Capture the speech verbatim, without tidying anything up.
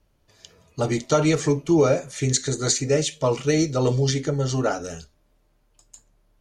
La victòria fluctua fins que es decideix pel rei de la música mesurada.